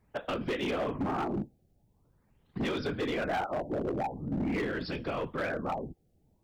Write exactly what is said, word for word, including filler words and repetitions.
a video of mine. It was a video that I uploaded like years ago, bro. Like,